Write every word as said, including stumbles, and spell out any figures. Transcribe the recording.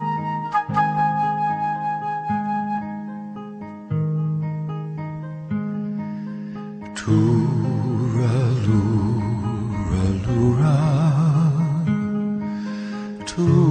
Tooralooraloora, tooralooraloora.